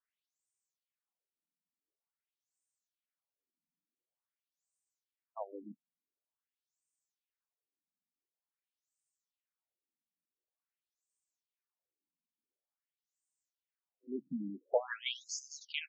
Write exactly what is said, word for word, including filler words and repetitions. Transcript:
Anladım.